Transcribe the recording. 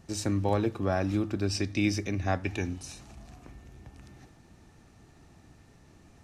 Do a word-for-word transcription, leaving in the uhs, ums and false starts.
It has a symbolic value to the city's inhabitants.